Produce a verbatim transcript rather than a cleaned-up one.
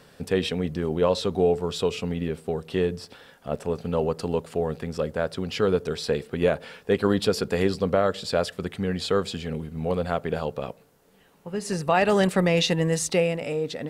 We do. We also go over social media for kids uh, to let them know what to look for and things like that to ensure that they're safe. But yeah, they can reach us at the Hazleton Barracks. Just ask for the Community Services Unit. We'd be more than happy to help out. Well, this is vital information in this day and age. And